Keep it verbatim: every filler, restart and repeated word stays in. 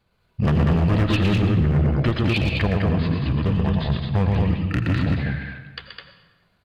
quatre cent quarante-neuf de Madame Marx, invalide et défendu.